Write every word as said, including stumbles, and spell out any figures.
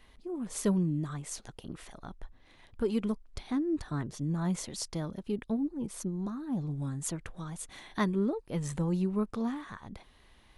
You are so nice-looking, Philip, but you'd look ten times nicer still if you'd only smile once or twice and look as though you were glad.